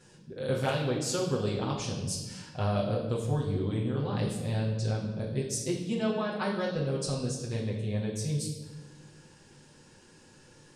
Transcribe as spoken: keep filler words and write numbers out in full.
evaluate soberly options uh, before you in your life. And um, it's, it, you know what, I read the notes on this today, Nikki, and it seems